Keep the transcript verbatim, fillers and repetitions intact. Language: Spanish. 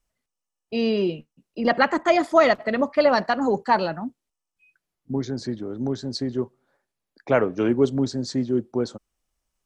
y, y la plata está allá afuera, tenemos que levantarnos a buscarla, ¿no? Muy sencillo, es muy sencillo. Claro, yo digo es muy sencillo y pues